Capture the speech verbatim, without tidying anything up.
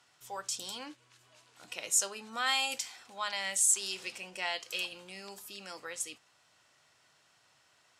fourteen. Okay, so we might want to see if we can get a new female grizzly.